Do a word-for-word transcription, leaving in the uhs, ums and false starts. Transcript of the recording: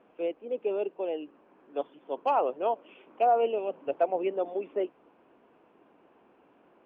que tiene que ver con el, los hisopados, ¿no? Cada vez lo, lo estamos viendo muy seguido.